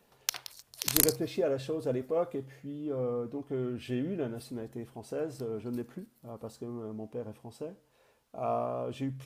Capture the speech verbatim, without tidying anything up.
j'ai réfléchi à la chose à l'époque, et puis euh, donc euh, j'ai eu la nationalité française, euh, je ne l'ai plus, euh, parce que euh, mon père est français. Euh, j'ai eu